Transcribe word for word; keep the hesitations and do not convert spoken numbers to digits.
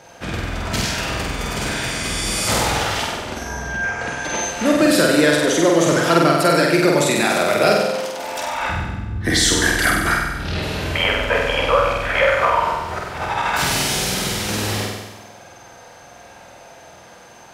No pensarías que os íbamos a dejar marchar de aquí como si nada, ¿verdad? Es una trampa. Bienvenido al infierno.